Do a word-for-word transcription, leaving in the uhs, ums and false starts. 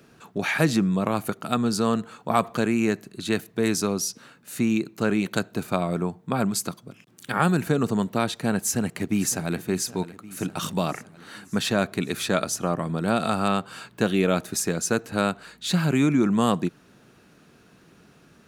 وحجم مرافق أمازون وعبقرية جيف بيزوس في طريقة تفاعله مع المستقبل. عام ألفين وثمانية عشر كانت سنة كبيسة على فيسبوك في الأخبار، مشاكل إفشاء أسرار عملائها، تغييرات في سياستها. شهر يوليو الماضي